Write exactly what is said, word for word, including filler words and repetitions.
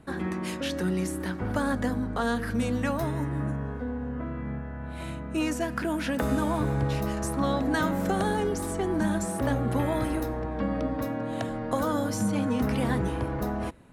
Что листопадом охмелен, и закружит ночь, словно в вальсе нас с тобою. Осень и грянет